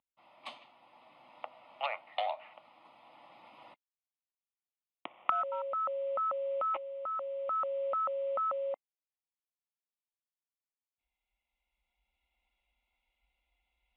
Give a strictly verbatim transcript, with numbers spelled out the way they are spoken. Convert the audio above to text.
Link off.